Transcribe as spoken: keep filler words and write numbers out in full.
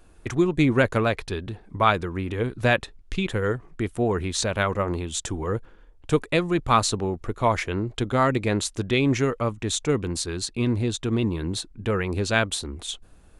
It will be recollected by the reader that Peter, before he set out on his tour, took every possible precaution to guard against the danger of disturbances in his dominions during his absence.